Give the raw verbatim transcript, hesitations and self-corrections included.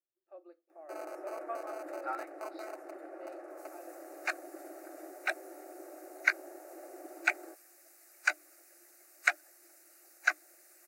public park. Darling.